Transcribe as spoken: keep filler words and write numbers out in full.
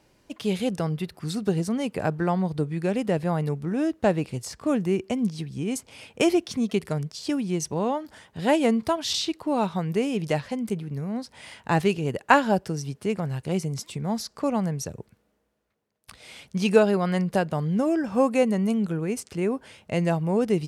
E keret d'an dud gouzout brezhoneg a blamor do bugale da vezañ en o bleud pa vegret skolde en diouiez evit kinniket gant diouiez born reiñ un tamm chikour a hande evit ar c'hentelioù nozh a vegret aratoz vite gant ar greiz instruments kolan emzao. Digor eo an enta d'an nol hogen en engloest leo en ur mod evit